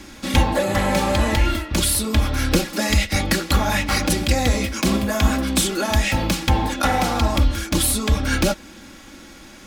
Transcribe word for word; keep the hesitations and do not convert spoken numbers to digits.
无数的悲，可快点给我拿出来。